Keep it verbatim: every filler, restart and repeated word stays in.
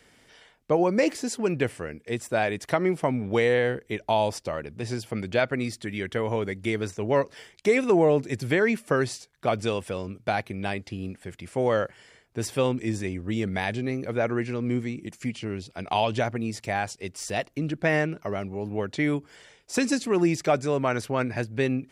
But what makes this one different is that it's coming from where it all started. This is from the Japanese studio Toho that gave us the world, gave the world its very first Godzilla film back in nineteen fifty-four. This film is a reimagining of that original movie. It features an all-Japanese cast. It's set in Japan around World War Two. Since its release, Godzilla Minus One has been